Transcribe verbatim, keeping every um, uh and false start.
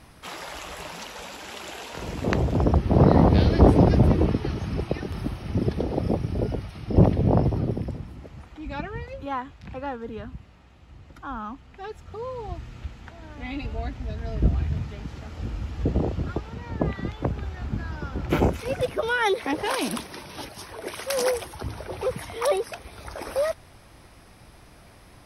You got it already? Yeah, I got a video. Oh, that's cool. There ain't any more because I really don't want to jinx stuff. I want to ride one of those. Baby, come on. I'm coming.